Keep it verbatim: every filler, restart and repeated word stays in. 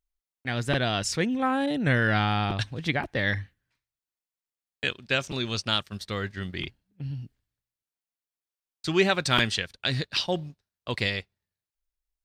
Now, is that a swing line, or uh, what you got there? It definitely was not from Storage Room B. So we have a time shift. I, how, okay.